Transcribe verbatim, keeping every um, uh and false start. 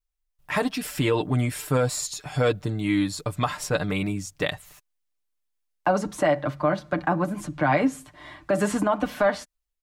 How did you feel when you first heard the news of Mahsa Amini's death? I was upset, of course, but I wasn't surprised because this is not the first